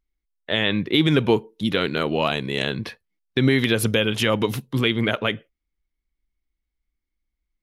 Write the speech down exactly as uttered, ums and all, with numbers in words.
And even the book, you don't know why in the end. The movie does a better job of leaving that like